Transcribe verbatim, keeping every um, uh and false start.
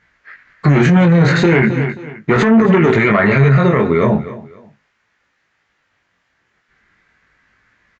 그 요즘에는 사실 여성분들도 되게 많이 하긴 하더라고요.